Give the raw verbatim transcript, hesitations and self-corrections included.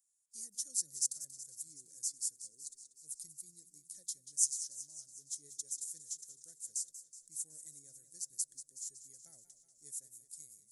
He had chosen his time with a view, as he supposed, of conveniently catching Missus Charmant when she had just finished her breakfast, before any other business people should be about, if any came.